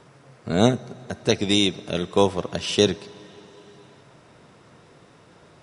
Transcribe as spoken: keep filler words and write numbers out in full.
التكذيب، الكفر، الشرك.